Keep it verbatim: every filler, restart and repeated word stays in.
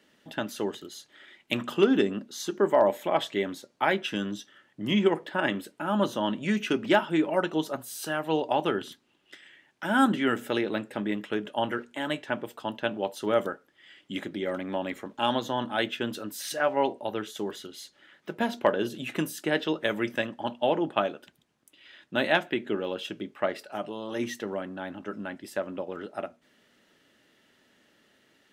content sources, including SuperViral Flash Games, iTunes, New York Times, Amazon, YouTube, Yahoo articles, and several others. And your affiliate link can be included under any type of content whatsoever. You could be earning money from Amazon, iTunes, and several other sources. The best part is you can schedule everything on autopilot. Now, FBait Gorilla should be priced at least around nine hundred ninety-seven dollars at a